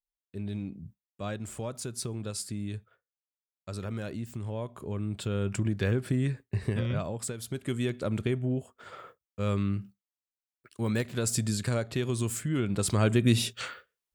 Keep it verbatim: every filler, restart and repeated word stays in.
in den beiden Fortsetzungen, dass die, also da haben ja Ethan Hawke und äh, Julie Delpy mhm. ja auch selbst mitgewirkt am Drehbuch. Ähm, und man merkte, dass die diese Charaktere so fühlen, dass man halt wirklich